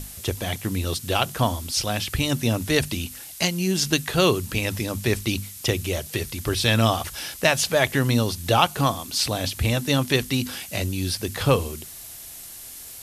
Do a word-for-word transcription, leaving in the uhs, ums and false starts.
to factormeals.com slash Pantheon fifty and use the code Pantheon fifty to get fifty percent off. That's factormeals.com slash Pantheon fifty and use the code